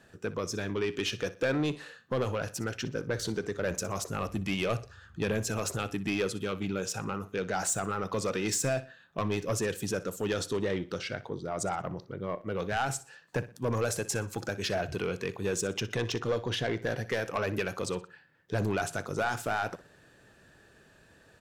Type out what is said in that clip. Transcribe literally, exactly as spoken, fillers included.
ebbe az irányba lépéseket tenni. Van, ahol egyszer megszüntették a rendszerhasználati díjat. Ugye a rendszerhasználati díj az ugye a villanyszámlának vagy a gázszámlának az a része, amit azért fizet a fogyasztó, hogy eljuttassák hozzá az áramot meg a, meg a gázt. Tehát van, ahol ezt egyszerűen fogták és eltörölték, hogy ezzel csökkentsék a lakossági terheket. A lengyelek azok lenullázták az áfát.